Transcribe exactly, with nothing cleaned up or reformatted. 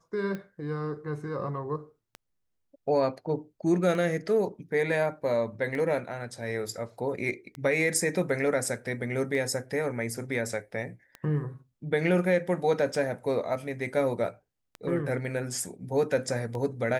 सकते हैं या कैसे आना होगा? वो आपको कूर्ग आना है तो पहले आप अ, बेंगलोर आ, आना चाहिए उस आपको बाई एयर से तो बेंगलोर आ सकते हैं, बेंगलोर भी आ सकते हैं और मैसूर भी आ सकते हैं। हम्म। बेंगलोर का एयरपोर्ट बहुत अच्छा है, आपको आपने देखा होगा। हम्म। टर्मिनल्स बहुत अच्छा है, बहुत बड़ा